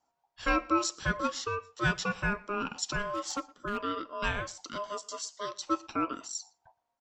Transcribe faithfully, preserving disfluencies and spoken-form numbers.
Harper's publisher Fletcher Harper strongly supported Last in his disputes with Curtis.